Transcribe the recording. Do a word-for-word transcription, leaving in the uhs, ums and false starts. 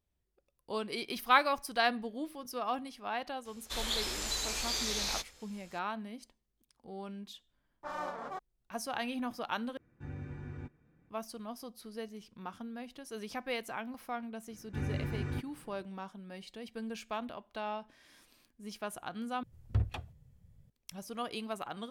Und ich, ich frage auch zu deinem Beruf und so auch nicht weiter, sonst kommen wir, verschaffen wir den Absprung hier gar nicht. Und hast du eigentlich noch so andere, was du noch so zusätzlich machen möchtest? Also ich habe ja jetzt angefangen, dass ich so diese F A Q-Folgen machen möchte. Ich bin gespannt, ob da sich was ansammelt. Hast du noch irgendwas anderes